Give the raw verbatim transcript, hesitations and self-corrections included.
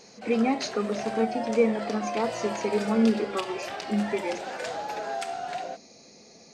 принять, чтобы сократить время трансляции церемонии и повысить интерес.